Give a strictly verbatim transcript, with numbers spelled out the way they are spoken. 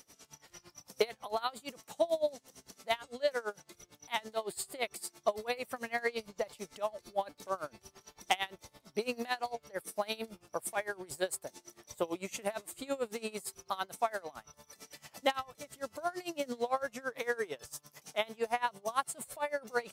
It allows you to pull that litter and those sticks away from an area that you don't want burned. And being metal, they're flame or fire resistant. So you should have a few of these on the fire line. Now, if you're burning in larger areas and you have lots of fire breaks